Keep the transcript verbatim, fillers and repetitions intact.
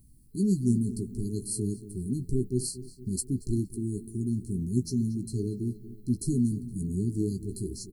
Any unit of product sold for any purpose must be paid for according to merchant utility determined in all the application.